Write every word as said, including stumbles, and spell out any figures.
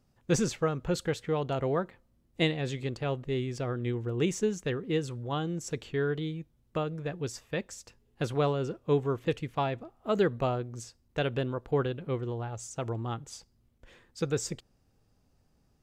This is from PostgreSQL dot org. And as you can tell, these are new releases. There is one security bug that was fixed, as well as over fifty-five other bugs that have been reported over the last several months. So the sec